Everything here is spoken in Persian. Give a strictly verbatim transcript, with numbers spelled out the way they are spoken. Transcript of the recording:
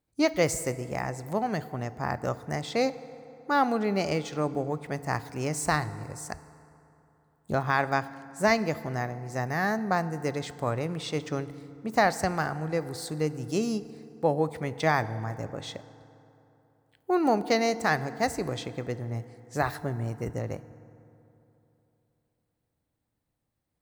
یه قسط دیگه از وام خونه پرداخت نشه، مامورین اجرا با حکم تخلیه سر میرسن. یا هر وقت زنگ خونه رو میزنن بنده دلش پاره میشه، چون میترسه معمول وصول دیگه‌ای با حکم جلب اومده باشه. اون ممکنه تنها کسی باشه که بدون زخم معده داره.